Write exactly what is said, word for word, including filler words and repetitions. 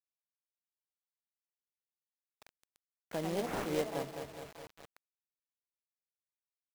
Конец света.